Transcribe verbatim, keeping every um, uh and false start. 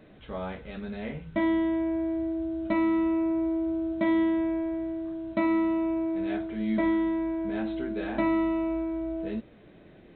Try M and A. And after you've mastered that,